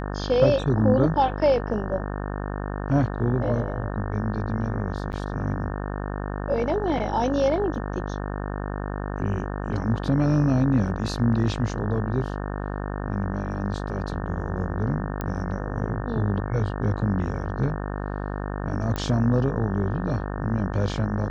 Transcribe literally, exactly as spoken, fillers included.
Şey, Kaç Kuğulu yılında? Park'a yakındı. Heh, Kuğulu Park Ee, yakın. Benim dediğim yer orası işte, aynen. Öyle mi? Aynı yere mi gittik? Ee, Ya muhtemelen aynı yer. İsmi değişmiş olabilir. Hani ben yanlış da hatırlıyor olabilirim. Yani o Hı. Kuğulu'ya yakın bir yerde. Yani akşamları oluyordu da, bilmiyorum, Perşembe